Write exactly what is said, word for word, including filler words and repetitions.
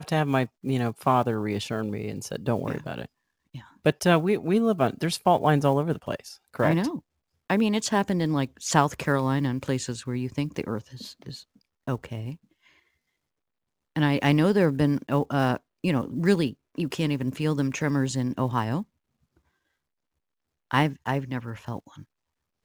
to have my, you know, father reassured me and said, "Don't worry Yeah. about it." Yeah. But uh, we we live on there's fault lines all over the place. I Correct? know. I mean, it's happened in like South Carolina and places where you think the Earth is is okay. And I I know there have been oh uh you know really you can't even feel them tremors in Ohio. I've I've never felt one.